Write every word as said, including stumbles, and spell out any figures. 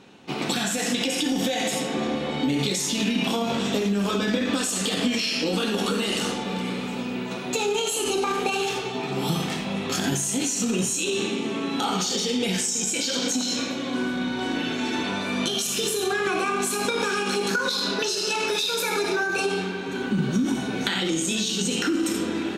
Princesse, mais qu'est-ce que vous faites? Mais qu'est-ce qu'il lui prend? Elle ne remet même pas sa capuche. On va nous reconnaître. Tenez, c'était parfait. Oh, princesse, vous ici? Oh, je, je merci, c'est gentil. Excusez-moi, madame, ça peut paraître étrange, mais j'ai quelque chose à vous demander. Mmh. Allez-y, je vous écoute.